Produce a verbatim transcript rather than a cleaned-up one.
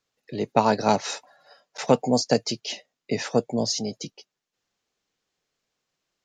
les paragraphes frottement statique et frottement cinétique.